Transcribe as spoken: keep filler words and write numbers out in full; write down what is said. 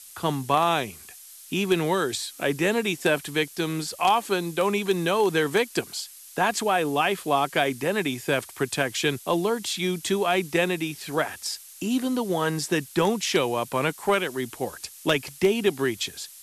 combined. Even worse, identity theft victims often don't even know they're victims. That's why LifeLock Identity Theft Protection alerts you to identity threats, even the ones that don't show up on a credit report, like data breaches,